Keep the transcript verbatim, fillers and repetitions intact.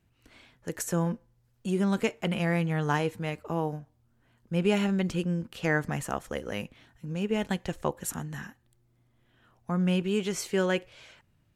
Like, so you can look at an area in your life and be like, oh, maybe I haven't been taking care of myself lately. Like maybe I'd like to focus on that. Or maybe you just feel like